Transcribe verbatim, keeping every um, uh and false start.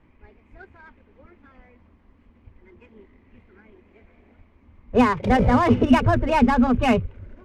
Like, it's so soft, it's work hard, and I'm getting used to riding it differently. Yeah, that, that one, you got close to the edge, that was a little scary.